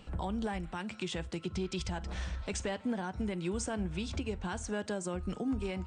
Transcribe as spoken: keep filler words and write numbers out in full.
Online-Bankgeschäfte getätigt hat. Experten raten den Usern, wichtige Passwörter sollten umgehend